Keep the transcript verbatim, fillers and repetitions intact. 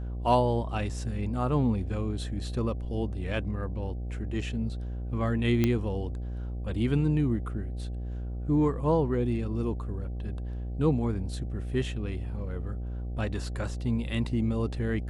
All, I say, not only those who still uphold the admirable traditions of our Navy of old, but even the new recruits, who were already a little corrupted, no more than superficially, however, by disgusting anti-military